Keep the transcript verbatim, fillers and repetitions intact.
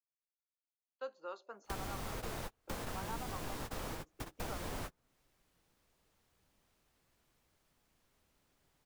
Tots dos pensaven el mateix, però s'amagaven el rostre instintivament.